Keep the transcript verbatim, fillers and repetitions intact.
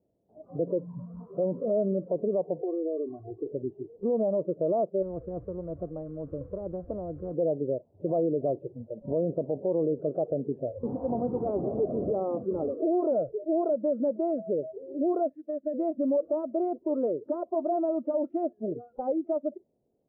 decât împotriva popurilor române. Lumea nu o să se lasă, o să iasă lumea tot mai mult în stradă, până la căderea guvern. Ceva ilegal ce se întâmplă. Voința poporului călcată în picioare. În momentul în care a zis decizia finală. Ură, ură, deznădejde, ură și deznădejde, mortea drepturile, ca pe vremea lui Ceaușescu. Aici să